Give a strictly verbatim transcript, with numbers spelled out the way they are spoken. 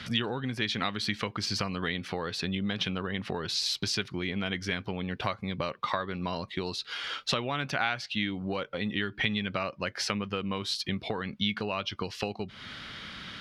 your organization obviously focuses on the rainforest, and you mentioned the rainforest specifically in that example when you're talking about carbon molecules. So I wanted to ask you what, in your opinion, about like some of the most important ecological focal